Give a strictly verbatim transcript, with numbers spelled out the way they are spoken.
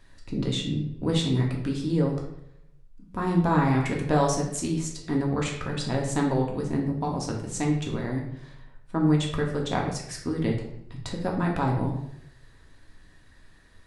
condition, wishing I could be healed. By and by, after the bells had ceased and the worshippers had assembled within the walls of the sanctuary, from which privilege I was excluded, I took up my Bible